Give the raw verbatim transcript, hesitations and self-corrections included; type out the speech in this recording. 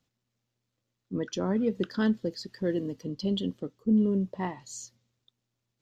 A majority of the conflicts occurred in the contention for Kunlun Pass.